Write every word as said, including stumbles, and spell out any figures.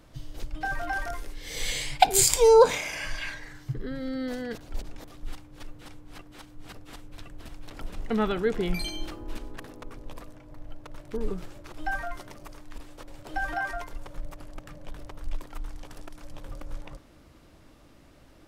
Mm. Another rupee. Ooh.